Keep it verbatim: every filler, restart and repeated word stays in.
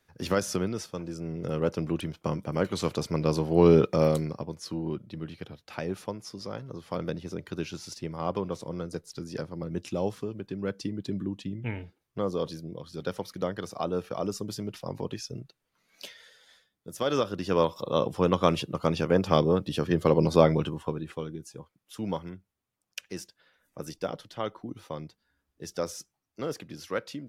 Ich weiß zumindest von diesen äh, Red und Blue Teams bei, bei Microsoft, dass man da sowohl ähm, ab und zu die Möglichkeit hat, Teil von zu sein. Also vor allem, wenn ich jetzt ein kritisches System habe und das online setzt, dass ich einfach mal mitlaufe mit dem Red Team, mit dem Blue Team. Mhm. Also auch, diesem, auch dieser DevOps-Gedanke, dass alle für alles so ein bisschen mitverantwortlich sind. Eine zweite Sache, die ich aber auch äh, vorher noch gar nicht, noch gar nicht erwähnt habe, die ich auf jeden Fall aber noch sagen wollte, bevor wir die Folge jetzt hier auch zumachen, ist, was ich da total cool fand, ist, dass ne, es gibt dieses Red Team,